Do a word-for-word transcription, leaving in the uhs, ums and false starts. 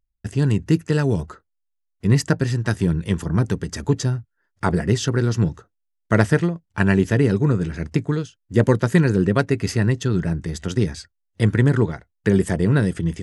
y T I C de la U O C. En esta presentación en formato pechacucha hablaré sobre los M O O C. Para hacerlo, analizaré algunos de los artículos y aportaciones del debate que se han hecho durante estos días. En primer lugar, realizaré una definición